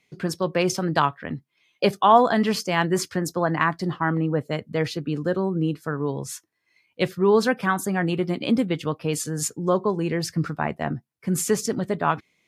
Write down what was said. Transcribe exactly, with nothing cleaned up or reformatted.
principle based on the doctrine. If all understand this principle and act in harmony with it, there should be little need for rules. If rules or counseling are needed in individual cases, local leaders can provide them, consistent with the doctrine